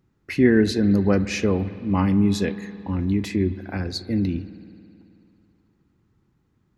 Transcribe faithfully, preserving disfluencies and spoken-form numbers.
appears in the web show My Music on YouTube as Indie.